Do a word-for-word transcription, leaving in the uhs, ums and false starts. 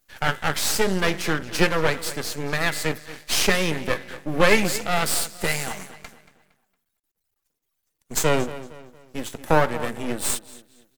Our, our sin nature generates this massive shame that weighs us down. And so he's departed and he is